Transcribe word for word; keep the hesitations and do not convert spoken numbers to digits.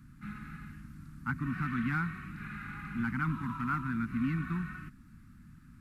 Ha cruzado ya la gran portalada del nacimiento